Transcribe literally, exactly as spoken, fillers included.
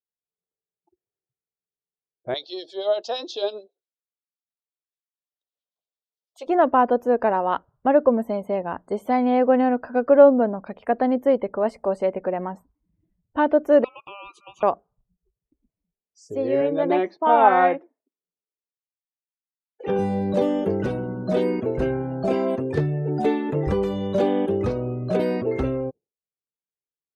Thank you for your attention. 次のパートツーからは、マルコム先生が実際に英語による科学論文の書き方について詳しく教えてくれます。パートツーでお会いしましょう。See you in the next part!